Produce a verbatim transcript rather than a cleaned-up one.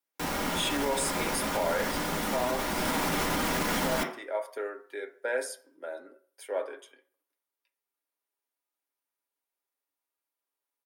She was inspired to found charity after the Best Man tragedy.